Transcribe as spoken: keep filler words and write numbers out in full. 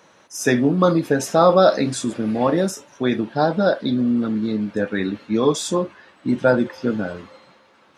Según manifestaba en sus memorias, fue educada en un ambiente religioso y tradicional.